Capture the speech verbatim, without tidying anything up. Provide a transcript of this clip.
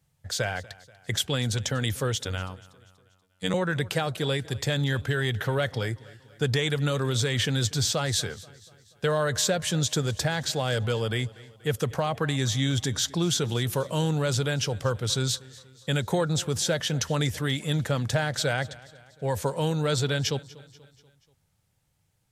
Act, explains attorney Firstenau. In order to calculate the ten-year period correctly, the date of notarization is decisive. There are exceptions to the tax liability if the property is used exclusively for own residential purposes in accordance with Section twenty-three Income Tax Act or for own residential